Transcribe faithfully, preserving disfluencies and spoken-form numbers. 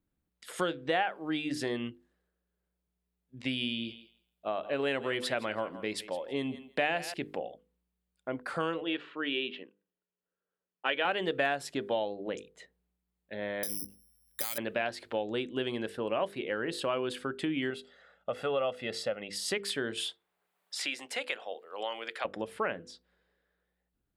for that reason, the uh, Atlanta Braves have my heart in baseball. In basketball, I'm currently a free agent. I got into basketball late, and got into basketball late living in the Philadelphia area, so I was for two years a Philadelphia seventy-sixers season ticket holder, along with a couple of friends.